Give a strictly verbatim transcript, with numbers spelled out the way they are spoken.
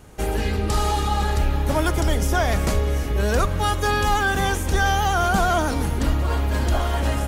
Come on, look at me, say, look what the Lord has done. Look what the Lord has